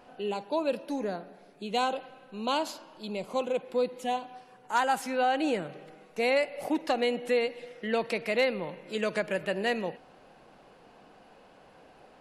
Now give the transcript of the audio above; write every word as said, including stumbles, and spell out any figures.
la cobertura y dar más y mejor respuesta a la ciudadanía, que es justamente lo que queremos y lo que pretendemos.